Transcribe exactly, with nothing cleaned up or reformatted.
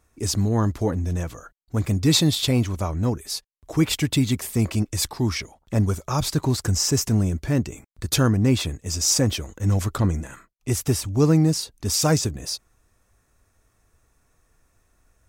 is more important than ever. When conditions change without notice, quick strategic thinking is crucial. And with obstacles consistently impending, determination is essential in overcoming them. It's this willingness, decisiveness,